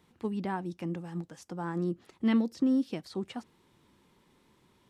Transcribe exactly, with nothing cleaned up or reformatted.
Povídá víkendovému testování nemocných je v současnosti